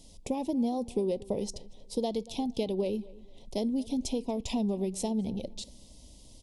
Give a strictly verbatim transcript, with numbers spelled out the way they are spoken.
Drive a nail through it first, so that it can't get away. Then we can take our time over examining it.